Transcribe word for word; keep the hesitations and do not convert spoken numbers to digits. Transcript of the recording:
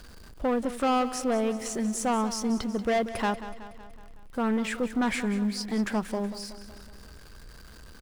Pour the frog's legs and sauce into the bread cup. Garnish with mushrooms and truffles.